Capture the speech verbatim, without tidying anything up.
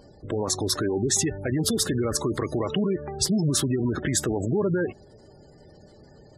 По Московской области, Одинцовской городской прокуратуры, службы судебных приставов города